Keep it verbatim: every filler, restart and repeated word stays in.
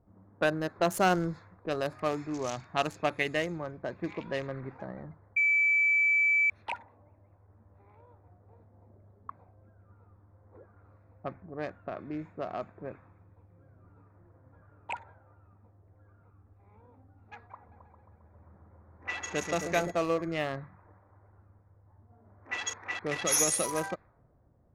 Penetasan ke level dua harus pakai diamond, tak cukup diamond kita ya. Upgrade, tak bisa upgrade. Tetaskan telurnya. Gosok, gosok, gosok.